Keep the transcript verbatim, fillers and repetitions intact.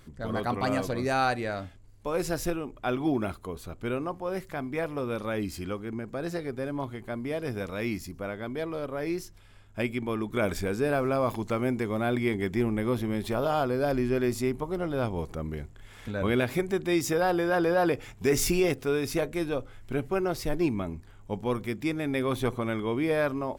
Una campaña lado, solidaria. Podés hacer algunas cosas, pero no podés cambiarlo de raíz. Y lo que me parece que tenemos que cambiar es de raíz. Y para cambiarlo de raíz hay que involucrarse. Ayer hablaba justamente con alguien que tiene un negocio y me decía, dale, dale. Y yo le decía, ¿y por qué no le das vos también? Claro. Porque la gente te dice, dale, dale, dale. Decí esto, decí aquello. Pero después no se animan. O porque tienen negocios con el gobierno,